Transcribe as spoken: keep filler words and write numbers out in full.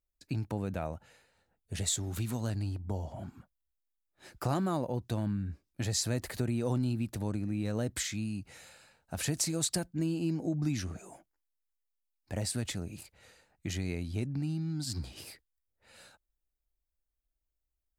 im povedal, že sú vyvolení Bohom. Klamal o tom, že svet, ktorý oni vytvorili, je lepší a všetci ostatní im ubližujú. Presvedčil ich, že je jedným z nich.